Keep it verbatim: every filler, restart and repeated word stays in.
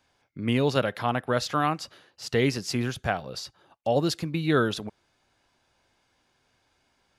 Meals at iconic restaurants, stays at Caesar's Palace. All this can be yours